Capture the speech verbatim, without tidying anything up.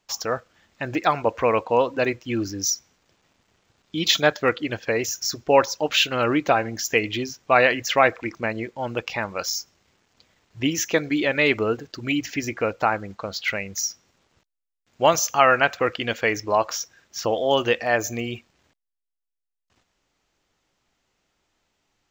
cluster and the A M B A protocol that it uses. Each network interface supports optional retiming stages via its right-click menu on the canvas. These can be enabled to meet physical timing constraints. Once our network interface blocks, so all the A S N I,